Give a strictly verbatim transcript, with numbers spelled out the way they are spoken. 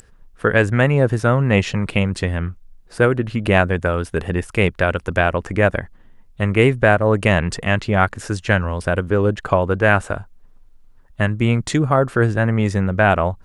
For as many of his own nation came to him, so did he gather those that had escaped out of the battle together, and gave battle again to Antiochus's generals at a village called Adasa. And being too hard for his enemies in the battle,